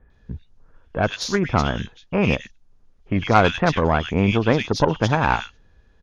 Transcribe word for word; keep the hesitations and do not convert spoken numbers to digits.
That's three times, ain't it? He's got a temper like angels ain't supposed to have.